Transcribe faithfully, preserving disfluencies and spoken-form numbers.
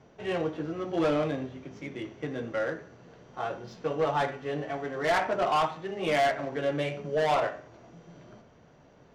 which is in the balloon, and as you can see, the Hindenburg. Uh, this is filled with hydrogen, and we're going to react with the oxygen in the air, and we're going to make water.